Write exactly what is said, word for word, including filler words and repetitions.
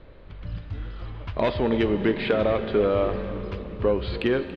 I also want to give a big shout out to uh, bro Skip.